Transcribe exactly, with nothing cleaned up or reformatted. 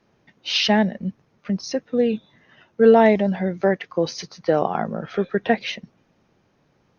"Shannon" principally relied on her vertical citadel armor for protection.